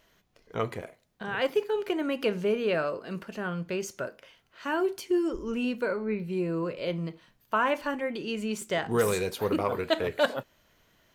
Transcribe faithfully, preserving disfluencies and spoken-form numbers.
Okay. Uh, I think I'm going to make a video and put it on Facebook. How to leave a review in five hundred easy steps. Really, that's what about what it takes.